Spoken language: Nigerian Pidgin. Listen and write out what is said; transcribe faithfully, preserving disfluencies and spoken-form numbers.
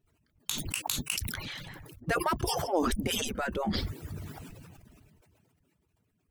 Dá uma porra de Ibadan.